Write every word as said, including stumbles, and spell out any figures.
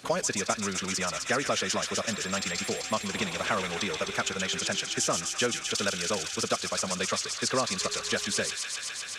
Quiet city of Baton Rouge, Louisiana. Gary Clauche's life was upended in nineteen eighty-four, marking the beginning of a harrowing ordeal that would capture the nation's attention. His son, Jody, just eleven years old, was abducted by someone they trusted, his karate instructor, Jeff Doucet.